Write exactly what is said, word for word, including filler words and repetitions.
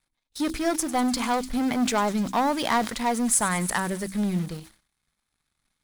He appealed to them to help him in driving all the advertising signs out of the community.